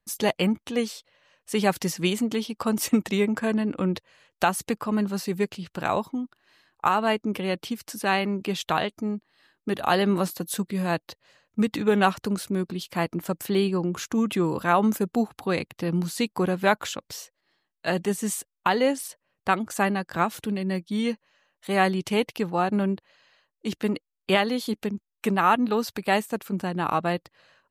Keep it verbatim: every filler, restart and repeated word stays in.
Künstler endlich sich auf das Wesentliche konzentrieren können und das bekommen, was wir wirklich brauchen. Arbeiten, kreativ zu sein, gestalten mit allem, was dazugehört. Mit Übernachtungsmöglichkeiten, Verpflegung, Studio, Raum für Buchprojekte, Musik oder Workshops. Das ist alles dank seiner Kraft und Energie Realität geworden. Und ich bin ehrlich, ich bin gnadenlos begeistert von seiner Arbeit.